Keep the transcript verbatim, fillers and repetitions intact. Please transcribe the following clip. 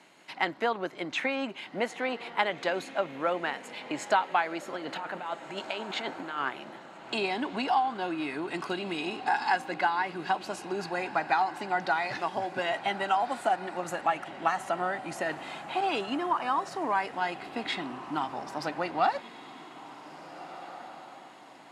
and filled with intrigue, mystery, and a dose of romance. He stopped by recently to talk about The Ancient Nine. Ian, we all know you, including me, uh, as the guy who helps us lose weight by balancing our diet and the whole bit. And then all of a sudden, what was it, like last summer, you said, hey, you know, I also write like fiction novels. I was like, wait, what?